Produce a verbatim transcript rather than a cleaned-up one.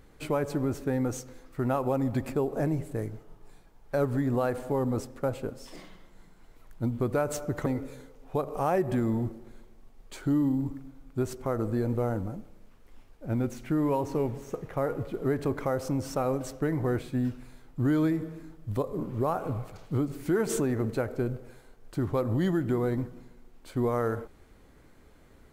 Schweitzer was famous for not wanting to kill anything. Every life form was precious. And, but that's becoming what I do to this part of the environment. And it's true also Car Rachel Carson's Silent Spring, where she really fiercely objected to what we were doing to our